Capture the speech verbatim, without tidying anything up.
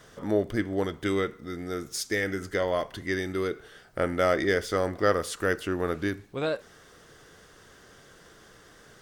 more people want to do it, then the standards go up to get into it. And uh, yeah, so I'm glad I scraped through when I did. Well, that